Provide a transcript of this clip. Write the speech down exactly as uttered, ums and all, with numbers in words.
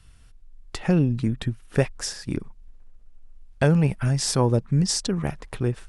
tell you to vex you. Only I saw that Mister Ratcliffe